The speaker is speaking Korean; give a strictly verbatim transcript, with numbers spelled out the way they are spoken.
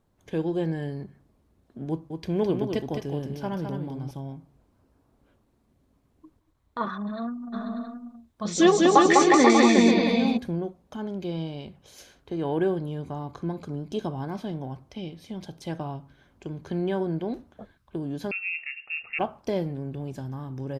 결국에는 못, 못 등록을 못 했거든. 사람이 너무 많아서. 아, 아 수영 빡세네. 수영 등록하는 게 되게 어려운 이유가 그만큼 인기가 많아서인 것 같아. 수영 자체가 좀 근력 운동 그리고 유산 결합된 운동이잖아. 물에